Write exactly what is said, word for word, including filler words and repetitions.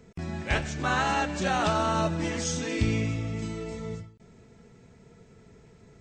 That's my job, you see.